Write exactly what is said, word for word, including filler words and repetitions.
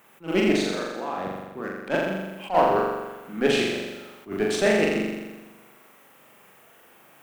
In the Media Center Live, we're in Benton Harbor, Michigan. We've been staying